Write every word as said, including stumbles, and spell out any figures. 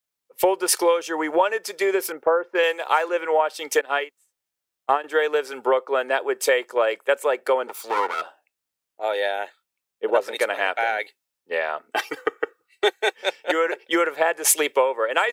full disclosure, we wanted to do this in person. I live in Washington Heights. Andre lives in Brooklyn. That would take like, that's like going to Florida. Oh, yeah. It Enough wasn't going to happen. Bag. Yeah. you would you would have had to sleep over. And I